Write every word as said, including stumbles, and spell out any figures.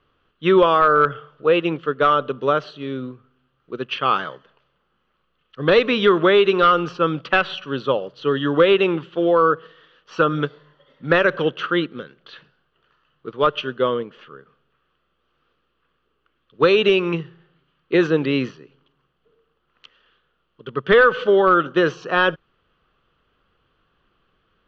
You are waiting for God to bless you with a child. Or maybe you're waiting on some test results, or you're waiting for some medical treatment with what you're going through. Waiting isn't easy. Well, to prepare for this Advent,